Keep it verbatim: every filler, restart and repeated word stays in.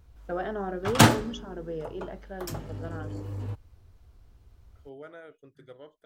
سواء عربية أو مش عربية، إيه الأكلة المفضلة عندك؟ هو انا كنت جربت